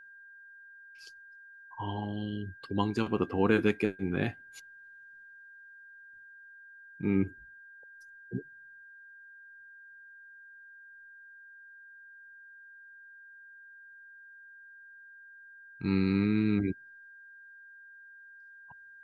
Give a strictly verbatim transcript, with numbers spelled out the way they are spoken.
어, 도망자보다 더 오래됐겠네. 음, 음,